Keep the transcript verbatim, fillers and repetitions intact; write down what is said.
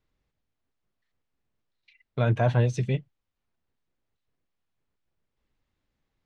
لا، انت عارف انا نفسي في ايه؟